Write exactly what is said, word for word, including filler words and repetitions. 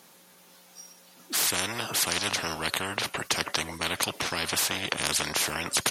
Sen cited her record protecting medical privacy as insurance